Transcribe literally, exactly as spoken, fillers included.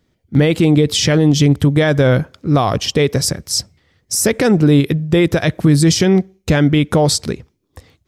making it challenging to gather large datasets. Secondly, data acquisition can be costly.